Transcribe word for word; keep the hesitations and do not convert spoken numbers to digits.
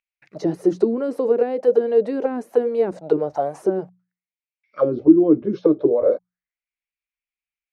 Gjesë shtunës u vërejt edhe në dy raste mjaft domethënëse. A zbuluar dy shtatore.